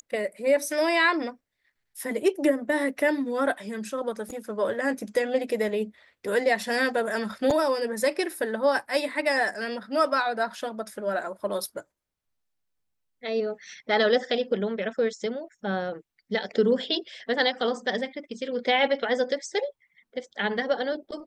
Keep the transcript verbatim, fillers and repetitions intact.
ك- هي في ثانوية عامة. فلقيت جنبها كام ورق هي مشخبطة فيه، فبقول لها انت بتعملي كده ليه؟ تقول لي عشان انا ببقى مخنوقة وانا بذاكر، فاللي هو اي حاجة انا مخنوقة بقعد اشخبط في الورقة وخلاص بقى. ايوه. لا انا اولاد خالي كلهم بيعرفوا يرسموا، ف لا تروحي مثلا هي خلاص بقى ذاكرت كتير وتعبت وعايزه تفصل، تفت... عندها بقى نوت بوك